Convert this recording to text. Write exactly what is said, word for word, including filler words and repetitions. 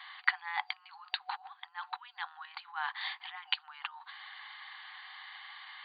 kana nĩ gũtukũ na kwĩna mweri wa rangi mwerũ.